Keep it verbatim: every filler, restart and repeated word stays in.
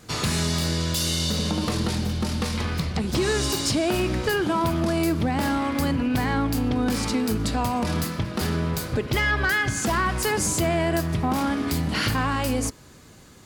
I used to take the long way round when the mountain was too tall, but now my sights are set upon the highest